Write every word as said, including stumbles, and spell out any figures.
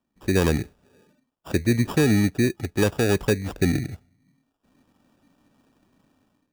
C'est dans l'année. Cette édition limitée était après retraite disponible.